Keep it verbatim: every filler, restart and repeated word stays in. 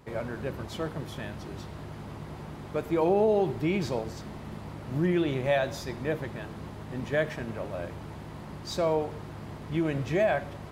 under different circumstances. But the old diesels really had significant injection delay. So you inject